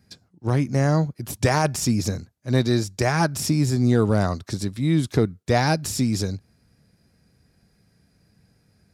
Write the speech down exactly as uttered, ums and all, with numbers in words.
right now, it's dad season, and it is dad season year round. Because if you use code dad season,